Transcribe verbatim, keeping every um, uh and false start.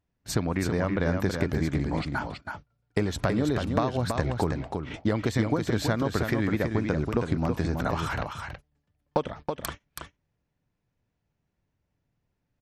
se morir de hambre antes que pedir limosna. El español es vago hasta el colmo, y aunque se encuentre sano, prefiere vivir a cuenta del prójimo antes de trabajar. Otra, otra.